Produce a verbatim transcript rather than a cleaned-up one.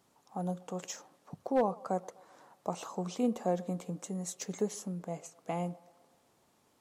оногдуулж Фукуокад болох өвлийн тойргийн тэмцээнээс чөлөөлсөн байна.